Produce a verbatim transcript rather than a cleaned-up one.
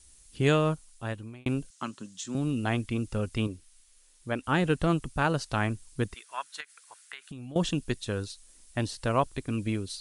Here I remained until June nineteen thirteen, when I returned to Palestine with the object of taking motion pictures and stereopticon views.